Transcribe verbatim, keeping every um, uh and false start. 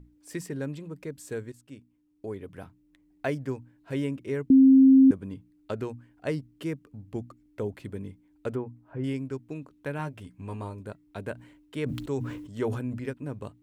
ꯁꯤꯁꯦ ꯂꯝꯖꯤꯡꯕ ꯀꯦꯕ ꯁꯔꯚꯤꯁꯀꯤ ꯑꯣꯏꯔꯕ꯭ꯔꯥ? ꯑꯩꯗꯣ ꯍꯌꯦꯡ ꯑꯦꯌꯔꯄꯣꯔꯠ ꯆꯠꯀꯗꯕꯅꯤ ꯑꯗꯣ ꯑꯩ ꯀꯦꯕ ꯕꯨꯛ ꯇꯧꯈꯤꯕꯅꯤ ꯑꯗꯣ ꯍꯌꯦꯡꯗꯣ ꯄꯨꯡ ꯇꯔꯥꯒꯤ ꯃꯃꯥꯡꯗ ꯑꯗ ꯀꯦꯕꯇꯣ ꯌꯧꯍꯟꯕꯤꯔꯛꯅꯕ